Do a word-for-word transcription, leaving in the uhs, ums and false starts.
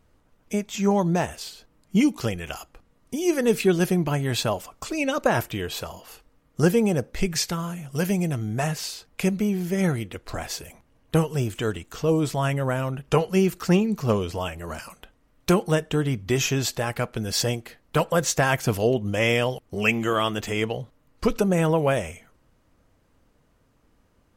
It's your mess. You clean it up. Even if you're living by yourself, clean up after yourself. Living in a pigsty, living in a mess, can be very depressing. Don't leave dirty clothes lying around. Don't leave clean clothes lying around. Don't let dirty dishes stack up in the sink. Don't let stacks of old mail linger on the table. Put the mail away.